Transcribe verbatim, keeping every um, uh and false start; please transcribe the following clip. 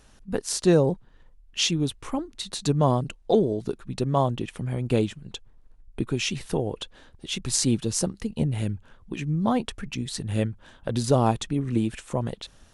But still, she was prompted to demand all that could be demanded from her engagement, because she thought that she perceived a something in him which might produce in him a desire to be relieved from it.